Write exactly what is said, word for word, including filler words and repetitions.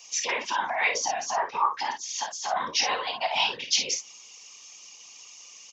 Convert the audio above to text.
Escape from reserves and pockets, some trailing handkerchiefs.